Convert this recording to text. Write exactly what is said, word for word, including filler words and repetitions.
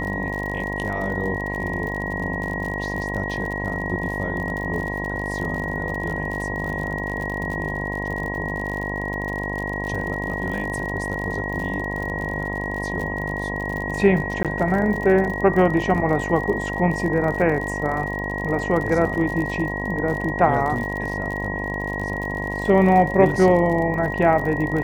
è chiaro che non si sta cercando di fare una glorificazione della violenza, ma è anche, come dire, cioè proprio un, cioè la, la violenza è questa cosa qui, eh, attenzione, non so come dire. Sì, cioè, certamente, proprio diciamo la sua sconsideratezza, la sua esatto. gratuitici, gratuità, Gratuit- esattamente, esattamente. sono proprio sì. una chiave di questo